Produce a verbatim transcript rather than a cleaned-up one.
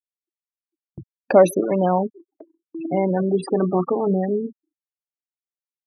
car seat right now, and I'm just gonna buckle him in.